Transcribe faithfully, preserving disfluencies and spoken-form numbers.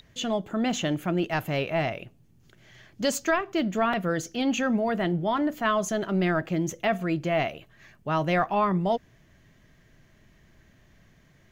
additional permission from the F A A. Distracted drivers injure more than one thousand Americans every day. While there are multiple